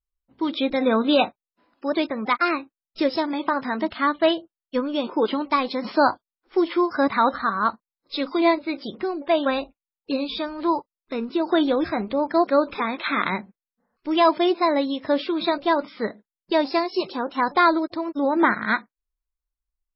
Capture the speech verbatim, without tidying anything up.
不值得留恋。不对等的爱就像没放糖的咖啡，永远苦中带着涩，付出和讨好只会让自己更卑微。人生路本就会有很多沟沟坎坎，不要飞在了一棵树上吊死，要相信条条大路通罗马。